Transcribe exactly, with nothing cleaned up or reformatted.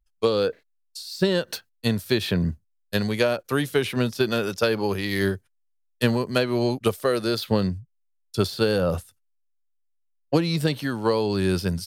but scent and fishing. And we got three fishermen sitting at the table here, and we'll, maybe we'll defer this one to Seth. What do you think your role is in